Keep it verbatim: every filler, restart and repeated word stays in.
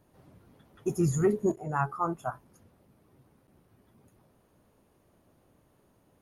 It is written in our contract.